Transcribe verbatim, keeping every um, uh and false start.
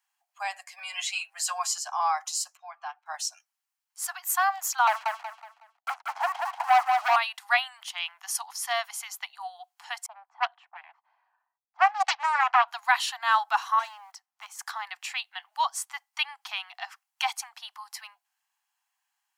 where the community resources are to support that person. So it sounds like wide-ranging, the sort of services that you're put in touch with. Tell me a bit more about the rationale behind this kind of treatment. What's the thinking of getting people to engage?